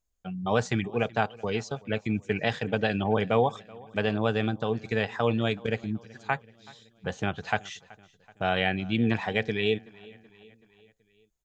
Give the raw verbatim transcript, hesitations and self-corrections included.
المواسم الأولى بتاعته كويسة، لكن في الآخر بدأ إن هو يبوّخ، بدأ إن هو زي ما أنت قُلت كده يحاول إن هو يجبرك إن أنت تضحك، بس ما بتضحكش. فيعني دي من الحاجات اللي إيه